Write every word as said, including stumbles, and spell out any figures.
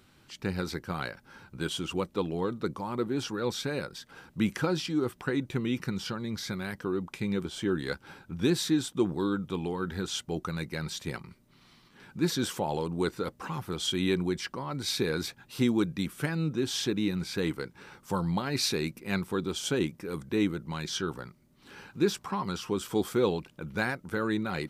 To Hezekiah, "This is what the Lord, the God of Israel, says. Because you have prayed to me concerning Sennacherib, king of Assyria, this is the word the Lord has spoken against him." This is followed with a prophecy in which God says he would defend this city and save it, for my sake and for the sake of David my servant. This promise was fulfilled that very night